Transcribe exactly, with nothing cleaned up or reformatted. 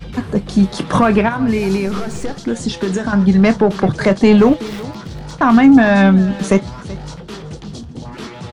qui, qui programme les, les recettes, là, si je peux dire, entre guillemets, pour, pour traiter l'eau. Quand même, euh, c'est